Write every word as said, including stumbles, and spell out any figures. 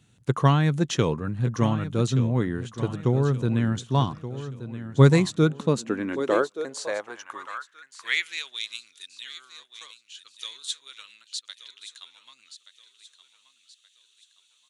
The cry of the children had drawn a dozen warriors to the door of the nearest lodge, where they stood clustered in a dark and savage group, gravely awaiting the nearer approach of those who had unexpectedly come among them.